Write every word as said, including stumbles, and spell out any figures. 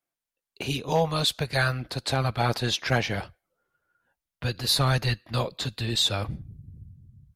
He almost began to tell about his treasure, but decided not to do so.